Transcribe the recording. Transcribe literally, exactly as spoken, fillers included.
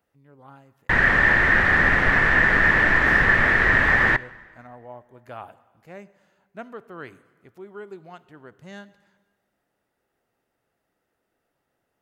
in your life and our walk with God. Okay? Number three, if we really want to repent,